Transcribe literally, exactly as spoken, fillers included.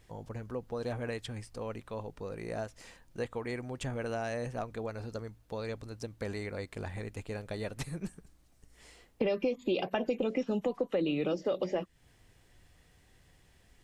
Como por ejemplo podrías ver hechos históricos o podrías descubrir muchas verdades, aunque bueno, eso también podría ponerte en peligro y que las élites quieran callarte. Creo que sí, aparte creo que es un poco peligroso, o sea,